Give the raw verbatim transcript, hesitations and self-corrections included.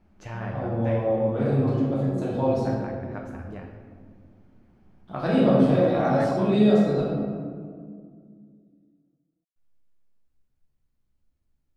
ใช่ครับแต่اه لازم مكتوبة في الكتاب خالص يعني. หลักๆนะครับสามอย่างغريبة مش فاهم يعني بس قول لي ايه اصل ده.